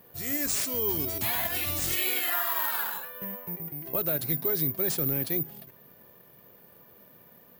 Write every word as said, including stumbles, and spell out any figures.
Isso! É mentira! Ô, Dade, que coisa impressionante, hein?